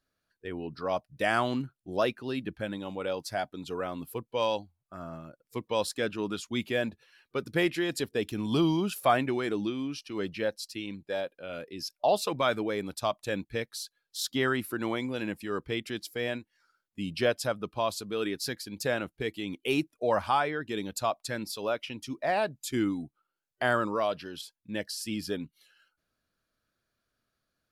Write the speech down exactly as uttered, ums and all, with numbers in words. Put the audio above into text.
They will drop down, likely, depending on what else happens around the football uh, football schedule this weekend. But the Patriots, if they can lose, find a way to lose to a Jets team that uh, is also, by the way, in the top ten picks, scary for New England. And if you're a Patriots fan, the Jets have the possibility at six and ten of picking eighth or higher, getting a top ten selection to add to Aaron Rodgers next season.